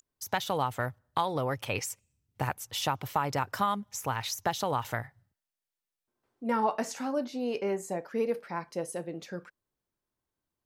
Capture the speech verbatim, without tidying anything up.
Special offer, all lowercase. That's shopify.com slash special offer. Now, astrology is a creative practice of interpreting